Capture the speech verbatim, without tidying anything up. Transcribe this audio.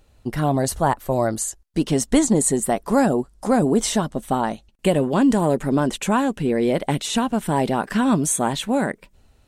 commerce platforms. Because businesses that grow, grow with Shopify. Get a one dollar per month trial period at shopify.com slash work.